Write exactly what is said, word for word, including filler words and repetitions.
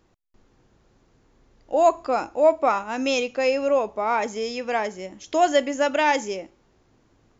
okko опа америка европа азия евразия что за безобразие